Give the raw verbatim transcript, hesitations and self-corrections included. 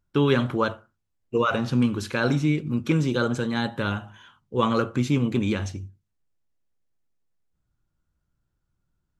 Itu yang buat keluarin seminggu sekali sih. Mungkin sih kalau misalnya ada uang lebih sih mungkin iya sih.